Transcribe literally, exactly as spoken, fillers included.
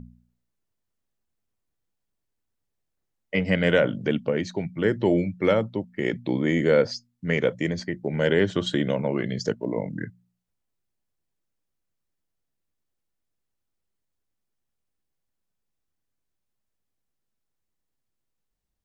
En general, del país completo, un plato que tú digas, mira, tienes que comer eso si no, no viniste a Colombia.